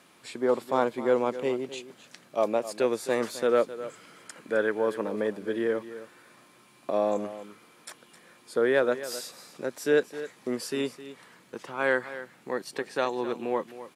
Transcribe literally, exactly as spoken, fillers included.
You should be able to find if you go to my page. Um, that's still the same setup that it was when I made the video. Um, so yeah, that's that's it. You can see the tire where it sticks out a little bit more